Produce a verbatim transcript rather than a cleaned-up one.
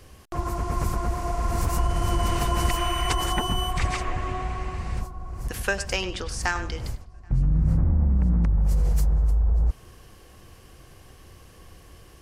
The first angel sounded.